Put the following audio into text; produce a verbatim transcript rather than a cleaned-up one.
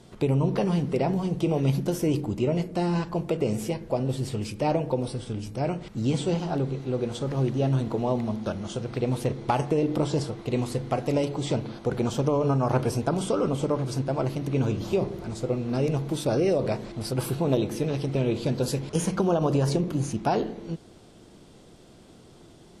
pero nunca nos enteramos en qué momento se discutieron estas competencias, cuándo se solicitaron, cómo se solicitaron, y eso es a lo que, lo que nosotros hoy día nos incomoda un montón. Nosotros queremos ser parte del proceso, queremos ser parte de la discusión, porque nosotros no nos representamos solos, nosotros representamos a la gente que nos eligió, a nosotros nadie nos puso a dedo acá, nosotros fuimos a una elección y la gente nos eligió, entonces esa es como la motivación principal.